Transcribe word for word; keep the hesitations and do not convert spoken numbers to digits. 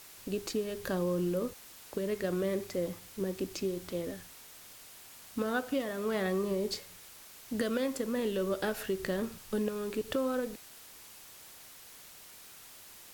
gitye ka olo kwede gamente ma gitye iteda. Mwaka pyera ang'wen ang'ec, gamente ma ilobo Afrika onongo gituro